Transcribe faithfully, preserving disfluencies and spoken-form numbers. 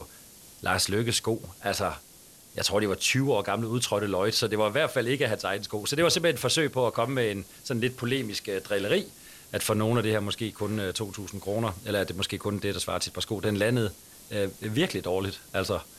Lars Løkkes sko. Altså, jeg tror, det var tyve år gamle udtrådte Lloyd, så det var i hvert fald ikke hans egen sko. Så det var simpelthen et forsøg på at komme med en sådan lidt polemisk uh, drilleri, at for nogle af det her måske kun uh, to tusind kroner, eller at det måske kun det, der svarer til et par sko, den landede uh, virkelig dårligt. Altså,